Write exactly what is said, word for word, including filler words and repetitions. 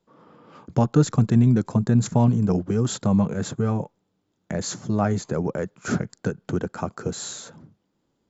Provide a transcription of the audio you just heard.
Bottles containing the contents found in the whale's stomach as well as flies that were attracted to the carcass